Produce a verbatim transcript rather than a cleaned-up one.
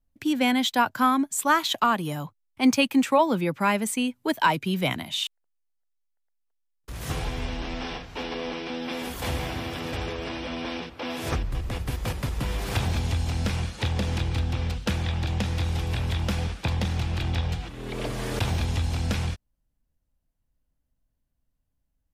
ipvanish.com slash audio and take control of your privacy with IPVanish.